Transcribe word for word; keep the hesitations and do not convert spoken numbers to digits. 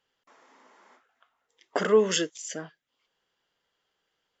кружится